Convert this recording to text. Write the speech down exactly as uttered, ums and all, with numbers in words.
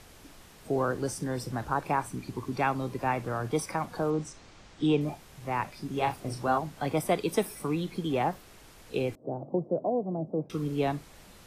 for listeners of my podcast and people who download the guide, there are discount codes in that P D F as well. Like I said, it's a free P D F. It's uh, posted all over my social media.